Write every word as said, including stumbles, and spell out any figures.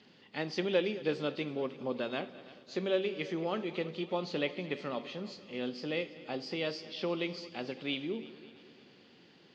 And similarly, there's nothing more, more than that. Similarly, if you want, you can keep on selecting different options. I'll say, I'll say as show links as a tree view.